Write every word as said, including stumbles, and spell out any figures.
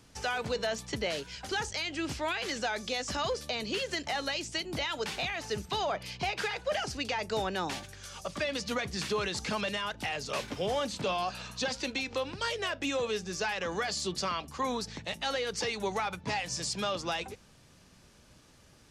Star with us today. Plus, Andrew Freund is our guest host, and he's in L A sitting down with Harrison Ford. Hey, Crack, what else we got going on? A famous director's daughter is coming out as a porn star. Justin Bieber might not be over his desire to wrestle Tom Cruise, and L A will tell you what Robert Pattinson smells like.